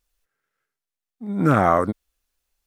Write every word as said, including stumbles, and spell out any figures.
Nou...